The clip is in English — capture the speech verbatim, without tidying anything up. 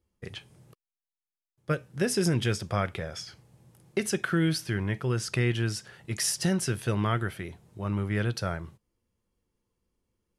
page. But this isn't just a podcast. It's a cruise through Nicolas Cage's extensive filmography, one movie at a time.